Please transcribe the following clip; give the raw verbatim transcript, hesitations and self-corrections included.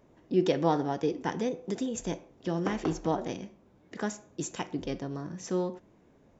you get bored about it but then the thing is that your life is bored leh because it's tied together mah so